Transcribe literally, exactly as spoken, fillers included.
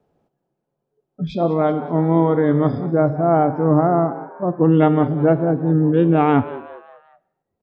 وشر الأمور محدثاتها وكل محدثة بدعة